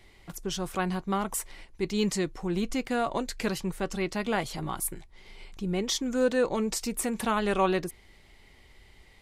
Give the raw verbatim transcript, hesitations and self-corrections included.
Erzbischof Reinhard Marx bediente Politiker und Kirchenvertreter gleichermaßen. Die Menschenwürde und die zentrale Rolle des